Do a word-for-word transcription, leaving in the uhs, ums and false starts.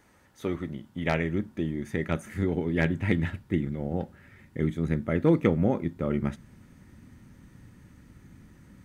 そういうふうにいられるっていう生活をやりたいなっていうのをうちの先輩と今日も言っておりました。